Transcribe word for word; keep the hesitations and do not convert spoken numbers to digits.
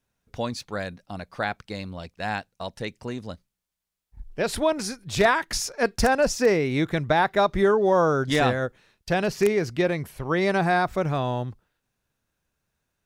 point spread on a crap game like that, I'll take Cleveland. This one's Jacks at Tennessee. You can back up your words yeah. there. Tennessee is getting three and a half at home.